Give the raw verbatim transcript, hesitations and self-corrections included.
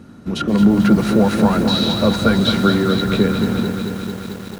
was going to move to the forefront of things for you as a kid.